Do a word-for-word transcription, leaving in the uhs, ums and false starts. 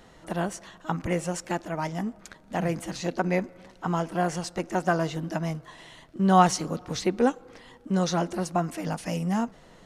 altres empreses que treballen de reinserció també amb altres aspectes de l'Ajuntament. No ha sigut possible, nosaltres vam fer la feina.